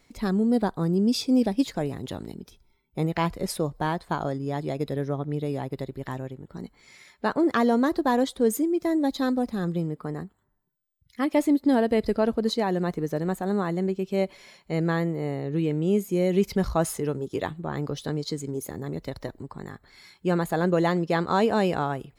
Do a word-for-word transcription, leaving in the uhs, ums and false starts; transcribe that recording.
تمومه و آنی میشینی و هیچ کاری انجام نمیدی. یعنی قطع صحبت، فعالیت، یا اگه داره راه میره یا اگه داره بیقراری میکنه. و اون علامت رو براش توضیح میدن و چند بار تمرین میکنن. هر کسی میتونه حالا به ابتکار خودش یه علامتی بذاره. مثلا معلم بگه که من روی میز یه ریتم خاصی رو میگیرم، با انگشتام یه چیزی میزنم یا تق تق میکنم، یا مثلا بلند میگم آی آی آی،